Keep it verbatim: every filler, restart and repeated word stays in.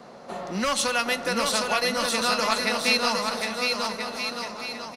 No solamente a los sanjuaninos, sino a los argentinos.